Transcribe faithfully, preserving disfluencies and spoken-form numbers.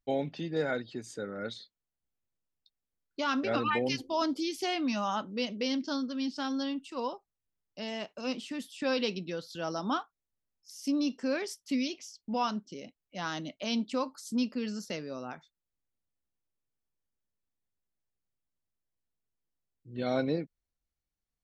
Bounty'yi de herkes sever. Yani bilmiyorum, Yani herkes Bon Bonti'yi sevmiyor. Be- benim tanıdığım insanların çoğu e, ö- şu şöyle gidiyor sıralama. Snickers, Twix, Bounty. Yani en çok Snickers'ı seviyorlar. yani